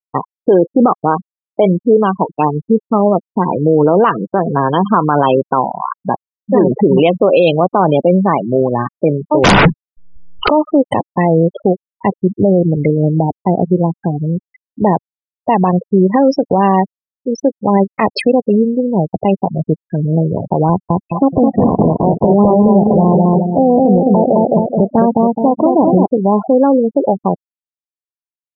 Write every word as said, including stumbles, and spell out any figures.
อะคือที่บอกว่าเป็นที่มาของการที่เข้าแบบสายมูแล้วหลังจากนั้นทำอะไรต่อแบบถึงถึงเรียกตัวเองว่าตอนนี้เป็นสายมูละเป็นตัวก็คือกลับไปทุกอาทิตย์เลยเหมือนเดิมแบบไปอาทิตย์ละครั้งแบบแต่บางทีถ้ารู้สึกว่ารู้สึกว่าอาจช่วยเราไปยิ่งยิ่งหน่อยก็ไปสองอาทิตย์ครั้งอะไรอย่างเงี้ยแต่ว่าถ้าเป็นสายเราก็ว่าว่าว่าเออเราเราเราเราก็แบบรู้สึกว่าเฮ้ยเรารู้สึกอก